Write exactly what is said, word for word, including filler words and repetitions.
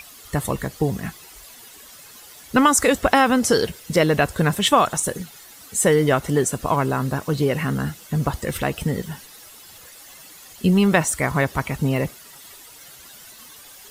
hittar folk att bo med. När man ska ut på äventyr gäller det att kunna försvara sig, säger jag till Lisa på Arlanda och ger henne en butterfly-kniv. I min väska har jag packat ner ett